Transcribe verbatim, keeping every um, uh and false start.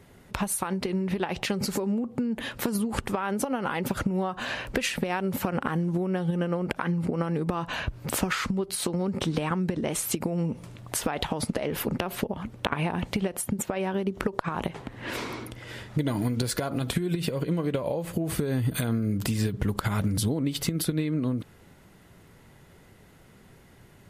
Passantinnen vielleicht schon zu vermuten versucht waren, sondern einfach nur Beschwerden von Anwohnerinnen und Anwohnern über Verschmutzung und Lärmbelästigung zweitausendelf und davor. Daher die letzten zwei Jahre die Blockade. Genau, und es gab natürlich auch immer wieder Aufrufe, ähm, diese Blockaden so nicht hinzunehmen und